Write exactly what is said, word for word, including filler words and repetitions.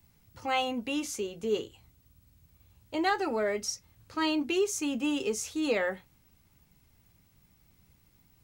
plane B C D. In other words, plane B C D is here,